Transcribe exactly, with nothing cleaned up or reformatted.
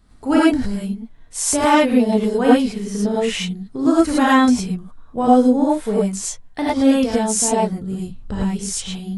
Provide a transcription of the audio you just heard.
Gwynplaine, staggering under the weight of his emotion, looked round him, while the wolf went and lay down silently by his chain.